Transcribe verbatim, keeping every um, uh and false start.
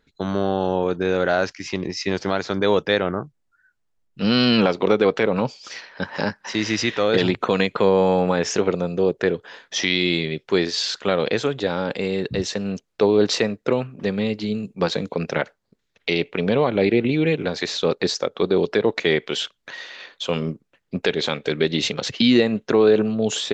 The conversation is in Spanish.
como de doradas que si, si no estoy mal son de Botero, ¿no? Mm, las gordas de Botero, ¿no? Sí, sí, sí, todo El eso. icónico maestro Fernando Botero. Sí, pues claro, eso ya eh, es en todo el centro de Medellín. Vas a encontrar eh, primero al aire libre las esto- estatuas de Botero que pues son interesantes, bellísimas. Y dentro del museo